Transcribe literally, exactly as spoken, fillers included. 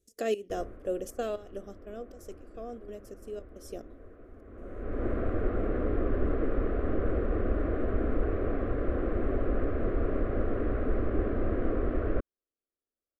SkyDub progresaba, los astronautas se quejaban de una excesiva presión.